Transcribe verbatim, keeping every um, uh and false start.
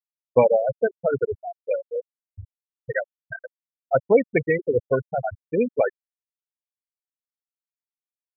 But uh, I spent quite a bit of time there. But I got I played the game for the first time, I think, like